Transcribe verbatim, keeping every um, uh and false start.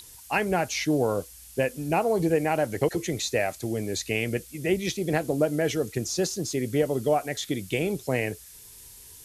I'm not sure that not only do they not have the coaching staff to win this game, but they just even have the measure of consistency to be able to go out and execute a game plan